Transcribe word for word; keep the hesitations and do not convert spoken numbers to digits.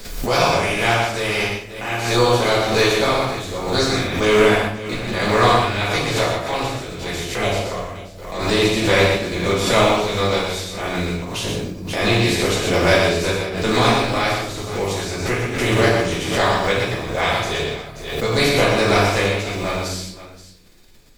Well, I mean, after the, after the autumn, after those started, it's gone, isn't it? We're, uh, you know, we're on, and I think it's our constant, this trust on these debates with the good souls and others, and also any discussion I've had is that the mining license, of course, is a prerequisite. You can't do anything without it. But we spent the last eighteen months